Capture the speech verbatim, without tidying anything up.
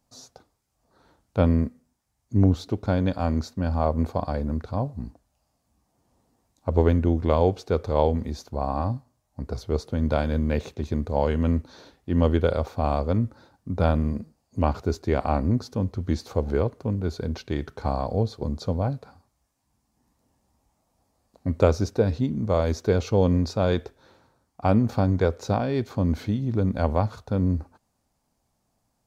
dann musst du keine Angst mehr haben vor einem Traum. Aber wenn du glaubst, der Traum ist wahr, und das wirst du in deinen nächtlichen Träumen immer wieder erfahren, dann macht es dir Angst und du bist verwirrt und es entsteht Chaos und so weiter. Und das ist der Hinweis, der schon seit Anfang der Zeit von vielen Erwachten